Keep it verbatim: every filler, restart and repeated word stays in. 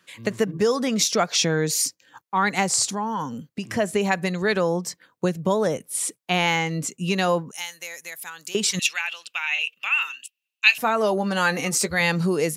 mm-hmm. that the building structures aren't as strong because they have been riddled with bullets and, you know, and their, their foundations rattled by bombs. I follow a woman on Instagram who is